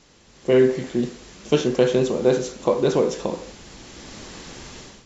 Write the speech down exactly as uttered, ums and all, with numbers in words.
very quickly first impressions what that's called that's what it's called